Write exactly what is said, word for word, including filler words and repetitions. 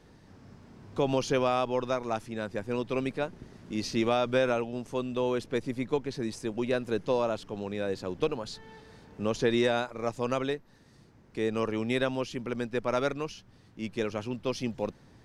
cómo se va a abordar la financiación autonómica y si va a haber algún fondo específico que se distribuya entre todas las comunidades autónomas. No sería razonable que nos reuniéramos simplemente para vernos y que los asuntos importantes